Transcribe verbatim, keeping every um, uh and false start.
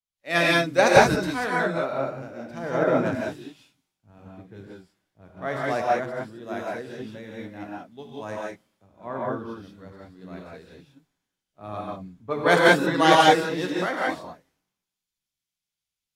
And that's an entire, uh, entire other message, uh, because uh, Christ-like rest and relaxation may or may not look like uh, our version of rest and relaxation. Um, but rest and relaxation is Christ-like.